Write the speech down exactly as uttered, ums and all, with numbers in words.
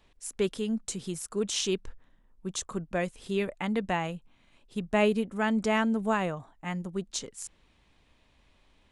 Speaking to his good ship, which could both hear and obey, he bade it run down the whale and the witches.